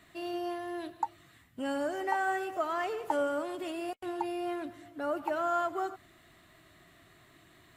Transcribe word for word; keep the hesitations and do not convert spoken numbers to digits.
ngự nơi cõi thượng thiên liêng độ cho quốc